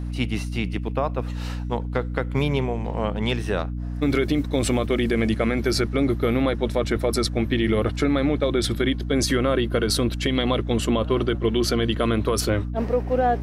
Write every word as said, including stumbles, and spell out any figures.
пятидесяти депутатов, ну, как, как минимум, нельзя. Între timp, consumatorii de medicamente se plâng că nu mai pot face față scumpirilor. Cel mai mult au de suferit pensionarii, care sunt cei mai mari consumatori de produse medicamentoase. Am procurat